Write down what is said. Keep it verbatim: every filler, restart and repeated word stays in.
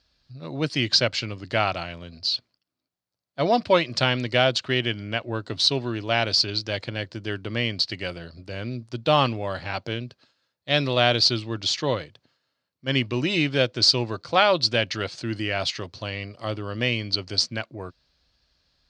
with the exception of the God Islands. At one point in time, the gods created a network of silvery lattices that connected their domains together. Then the Dawn War happened, and the lattices were destroyed. Many believe that the silver clouds that drift through the astral plane are the remains of this network.